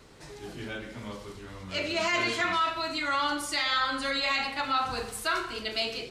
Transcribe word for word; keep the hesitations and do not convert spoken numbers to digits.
If you had to come up with your own. If you had to come up with your own sounds, or you had to come up with something to make it